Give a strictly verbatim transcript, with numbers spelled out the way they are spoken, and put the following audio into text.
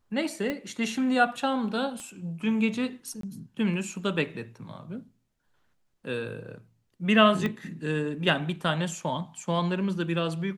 Neyse işte şimdi yapacağım da su- dün gece s- dümdüz suda beklettim abi. Ee, birazcık e, yani bir tane soğan. Soğanlarımız da biraz büyük